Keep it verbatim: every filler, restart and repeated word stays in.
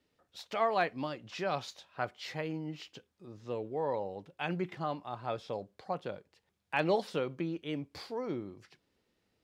Starlight might just have changed the world and become a household product, and also be improved.